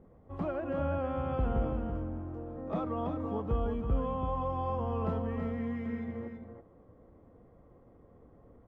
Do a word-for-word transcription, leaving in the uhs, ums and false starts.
خدای دو